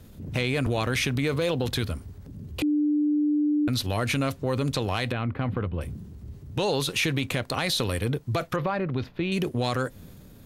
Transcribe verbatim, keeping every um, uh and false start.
Hay and water should be available to them. Large enough for them to lie down comfortably. Bulls should be kept isolated, but provided with feed, water,